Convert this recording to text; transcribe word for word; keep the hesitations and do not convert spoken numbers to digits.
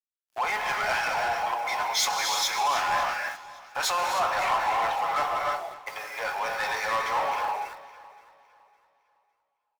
ويجب أهله من الصبر والسلوان. نسأل الله أن يرحمه ويغفر له. إنا لله وإنا إليه راجعون.